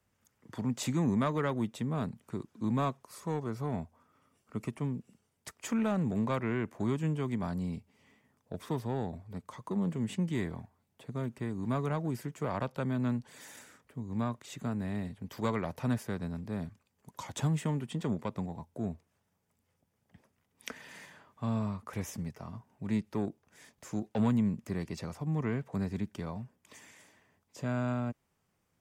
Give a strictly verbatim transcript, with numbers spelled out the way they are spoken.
물론 지금 음악을 하고 있지만 그 음악 수업에서 그렇게 좀 특출난 뭔가를 보여준 적이 많이 없어서 네, 가끔은 좀 신기해요. 제가 이렇게 음악을 하고 있을 줄 알았다면은 좀 음악 시간에 좀 두각을 나타냈어야 되는데 가창 시험도 진짜 못 봤던 것 같고 아 그랬습니다. 우리 또 두 어머님들에게 제가 선물을 보내드릴게요. 자